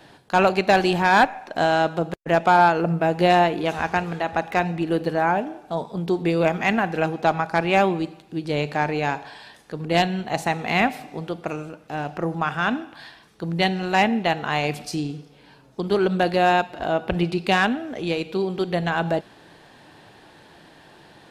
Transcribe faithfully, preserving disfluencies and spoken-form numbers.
Kalau kita lihat uh, beberapa lembaga yang akan mendapatkan below the line uh, untuk B U M N adalah Hutama Karya, Wijaya Karya, kemudian S M F untuk per, uh, perumahan, kemudian Land dan I F G. Untuk lembaga uh, pendidikan yaitu untuk dana abadi.